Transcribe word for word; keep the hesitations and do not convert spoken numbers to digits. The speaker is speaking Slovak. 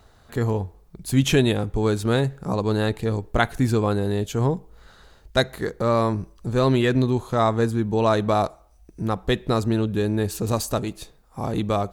nejakého cvičenia, povedzme, alebo nejakého praktizovania niečoho, tak uh, veľmi jednoduchá vec by bola iba na pätnásť minút denne sa zastaviť a iba